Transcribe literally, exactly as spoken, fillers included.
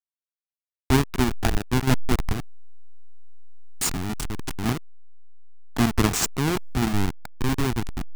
contrastó en el